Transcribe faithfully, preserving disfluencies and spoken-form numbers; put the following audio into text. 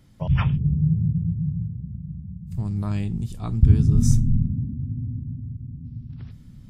Oh nein, nicht Ahnenböses.